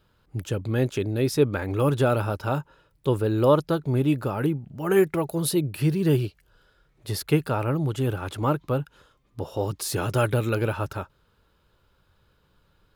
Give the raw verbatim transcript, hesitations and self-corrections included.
जब मैं चेन्नई से बैंगलोर जा रहा था तो वेल्लोर तक मेरी गाड़ी बड़े ट्रकों से घिरी रही, जिसके कारण मुझे राजमार्ग पर बहुत ज़्यादा डर लग रहा था।